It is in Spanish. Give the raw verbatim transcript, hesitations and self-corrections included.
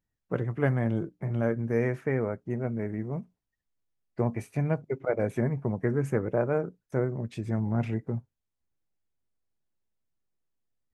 Por ejemplo, en el, en la en D F o aquí donde vivo, como que sí tiene una preparación y como que es deshebrada, sabe muchísimo más rico.